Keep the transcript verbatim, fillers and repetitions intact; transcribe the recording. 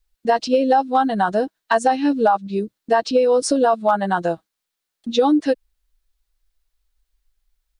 that ye love one another, as I have loved you, that ye also love one another. John thirteen